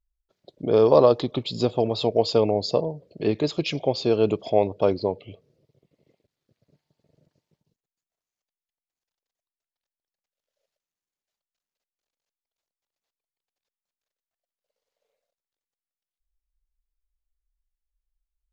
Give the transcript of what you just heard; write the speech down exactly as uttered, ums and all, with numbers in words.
Euh, voilà, quelques petites informations concernant ça. Et qu'est-ce que tu me conseillerais de prendre, par exemple?